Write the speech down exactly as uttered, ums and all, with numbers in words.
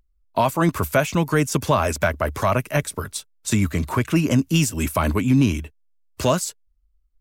Offering professional-grade supplies backed by product experts so you can quickly and easily find what you need. Plus,